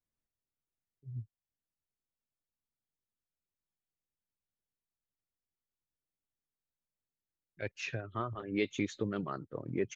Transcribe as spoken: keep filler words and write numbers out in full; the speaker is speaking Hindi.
अच्छा, हाँ हाँ, ये चीज तो मैं मानता हूँ, ये